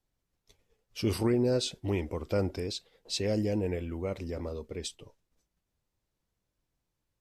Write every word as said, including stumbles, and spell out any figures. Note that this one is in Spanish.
Sus ruinas, muy importantes, se hallan en el lugar llamado Presto.